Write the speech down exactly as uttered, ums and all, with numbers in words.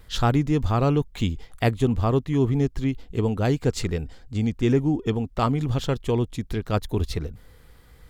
সারিদে ভারালক্ষ্মী একজন ভারতীয় অভিনেত্রী এবং গায়িকা ছিলেন, যিনি তেলুগু এবং তামিল ভাষার চলচ্চিত্রে কাজ করেছিলেন।